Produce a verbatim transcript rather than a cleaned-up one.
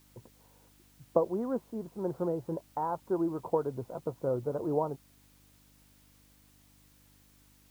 But we received some information after we recorded this episode that we wanted